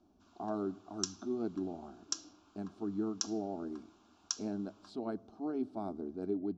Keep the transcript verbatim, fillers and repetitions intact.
are, are good, Lord, and for your glory. And so I pray, Father, that it would